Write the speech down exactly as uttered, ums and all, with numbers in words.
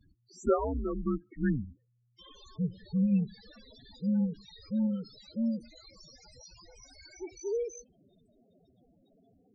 Cell number three.